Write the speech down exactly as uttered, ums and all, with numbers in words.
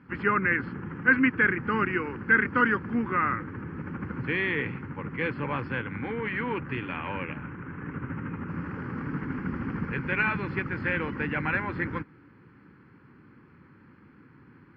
Misiones, es mi territorio, territorio Cougar. Sí, porque eso va a ser muy útil ahora. Enterado siete cero, te llamaremos en contacto.